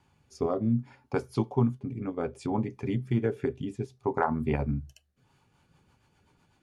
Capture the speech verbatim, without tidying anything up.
sorgen, dass Zukunft und Innovation die Triebfeder für dieses Programm werden.